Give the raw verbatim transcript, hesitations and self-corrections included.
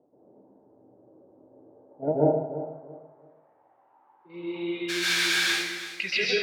Et qu'est-ce que c'est ?